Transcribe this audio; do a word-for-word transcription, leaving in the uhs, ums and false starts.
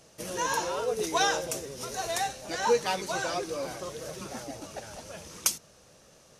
Quên cái một số đó rồi.